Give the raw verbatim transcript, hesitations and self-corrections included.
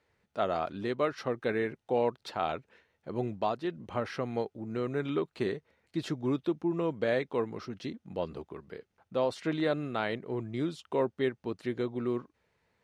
তারা লেবার সরকারের কর ছাড় এবং বাজেট ভারসাম্য উন্নয়নের লক্ষ্যে কিছু গুরুত্বপূর্ণ ব্যয় কর্মসূচি বন্ধ করবে। The Australian nine O news কর্পের পত্রিকাগুলোর